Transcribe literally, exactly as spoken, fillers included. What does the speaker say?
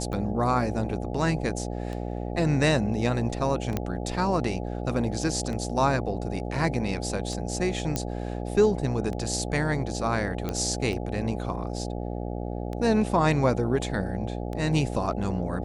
gasp and writhe under the blankets, and then the unintelligent brutality of an existence liable to the agony of such sensations filled him with a despairing desire to escape at any cost. Then fine weather returned, and he thought no more